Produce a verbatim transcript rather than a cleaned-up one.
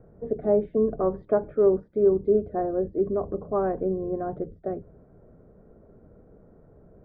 Certification of structural steel detailers is not required in the United States.